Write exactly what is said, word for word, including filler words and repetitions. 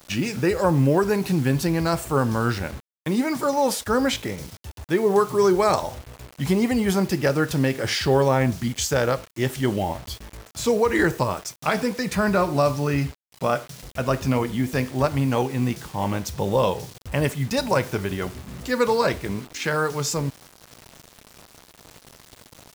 G, they are more than convincing enough for immersion. And even for a little skirmish game, they would work really well. You can even use them together to make a shoreline beach setup if you want. So what are your thoughts? I think they turned out lovely, but I'd like to know what you think. Let me know in the comments below. And if you did like the video, give it a like and share it with some